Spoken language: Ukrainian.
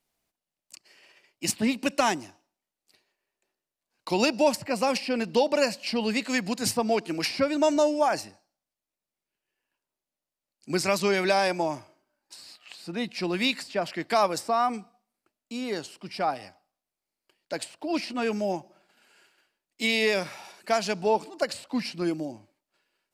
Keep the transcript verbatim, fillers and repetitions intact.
І стоїть питання. Коли Бог сказав, що недобре чоловікові бути самотнім, що він мав на увазі? Ми зразу уявляємо, сидить чоловік з чашкою кави сам і скучає. Так скучно йому. І каже Бог, ну так скучно йому.